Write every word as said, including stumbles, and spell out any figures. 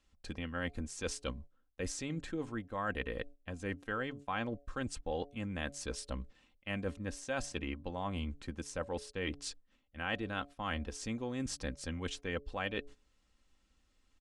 to the American system, they seem to have regarded it as a very vital principle in that system and of necessity belonging to the several states, and I did not find a single instance in which they applied it